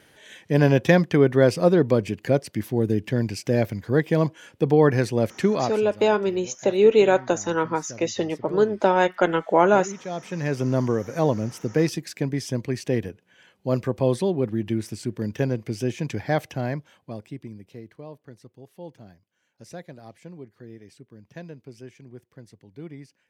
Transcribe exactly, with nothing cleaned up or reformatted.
In an attempt to address other budget cuts before they turn to staff and curriculum, the board has left two options. Sulla peaminister Jüri Ratase nahas, kes on juba mõnda aega nagu alas. Each option has a number of elements. The basics can be simply stated. One proposal would reduce the superintendent position to half-time while keeping the K twelve principal full-time. A second option would create a superintendent position with principal duties